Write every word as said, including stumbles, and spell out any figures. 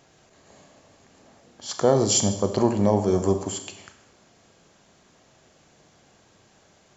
сказочный патруль новые выпуски